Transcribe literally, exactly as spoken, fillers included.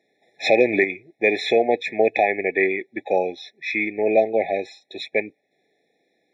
Suddenly, there is so much more time in a day because she no longer has to spend